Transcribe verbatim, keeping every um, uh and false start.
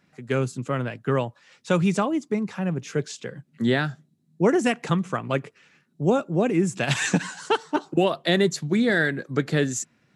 a ghost in front of that girl. So he's always been kind of a trickster. Yeah. Where does that come from? Like, what what is that? Well, and it's weird because